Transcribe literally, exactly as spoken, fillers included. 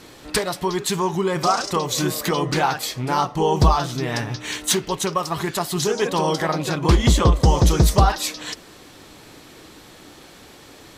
Teraz powiedz, czy w ogóle warto wszystko brać na poważnie? Czy potrzeba trochę czasu, żeby to ogarnąć albo iść odpocząć, spać?